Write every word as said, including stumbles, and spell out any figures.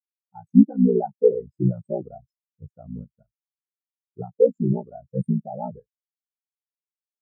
Así también la fe sin las obras está muerta. La fe sin obras es un cadáver.